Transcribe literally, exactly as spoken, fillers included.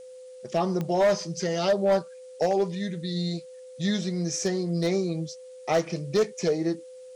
If I'm the boss and say, I want all of you to be using the same names, I can dictate it